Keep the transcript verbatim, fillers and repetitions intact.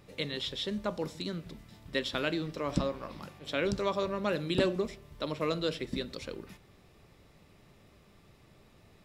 en el sesenta por ciento del salario de un trabajador normal. El salario de un trabajador normal en mil euros, estamos hablando de seiscientos euros.